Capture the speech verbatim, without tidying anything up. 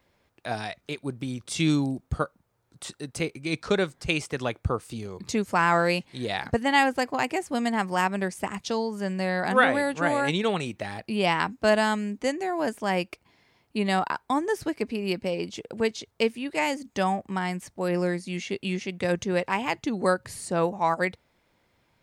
uh, it would be too per. It could have tasted like perfume. Too flowery. Yeah. But then I was like, well, I guess women have lavender satchels in their underwear right, drawer. Right, and you don't want to eat that. Yeah. But um, then there was like, you know, on this Wikipedia page, which if you guys don't mind spoilers, you should you should go to it. I had to work so hard